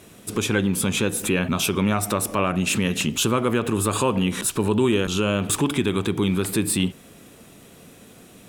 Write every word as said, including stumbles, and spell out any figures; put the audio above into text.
W bezpośrednim sąsiedztwie naszego miasta spalarni śmieci. Przewaga wiatrów zachodnich spowoduje, że skutki tego typu inwestycji